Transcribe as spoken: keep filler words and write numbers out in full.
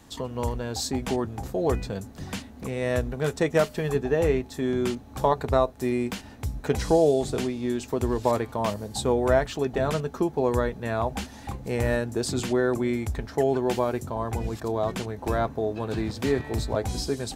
also known as C. Gordon Fullerton. And I'm going to take the opportunity today to talk about the controls that we use for the robotic arm. And so we're actually down in the cupola right now, and this is where we control the robotic arm when we go out and we grapple one of these vehicles like the Cygnus